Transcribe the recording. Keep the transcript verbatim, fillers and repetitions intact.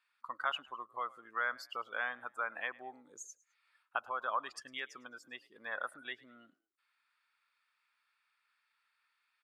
Concussion-Protokoll für die Rams. Josh Allen hat seinen Ellbogen, ist, hat heute auch nicht trainiert, zumindest nicht in der öffentlichen